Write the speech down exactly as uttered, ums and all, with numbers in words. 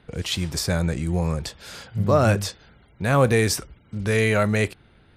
achieve the sound that you want. Mm-hmm. But nowadays they are making